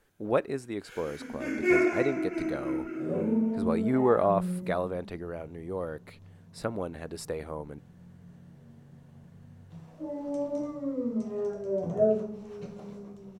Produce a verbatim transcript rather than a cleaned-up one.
What is the Explorers Club? Because I didn't get to go. Because while you were off gallivanting around New York, someone had to stay home and...